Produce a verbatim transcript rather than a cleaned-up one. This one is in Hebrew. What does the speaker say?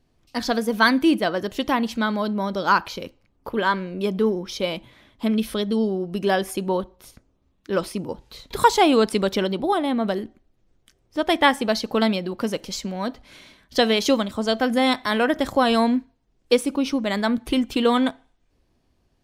עכשיו, אז הבנתי את זה, אבל זה פשוט היה נשמע מאוד מאוד רע, כשכולם ידעו שהם נפרדו בגלל סיבות, לא סיבות. בטוחה שהיו עוד סיבות שלא דיברו עליהם, אבל זאת הייתה הסיבה שכולם ידעו כזה כשמות. עכשיו, שוב, אני חוזרת על זה, אני לא יודעת איך הוא היום, יש סיכוי שהוא בן אדם טילטילון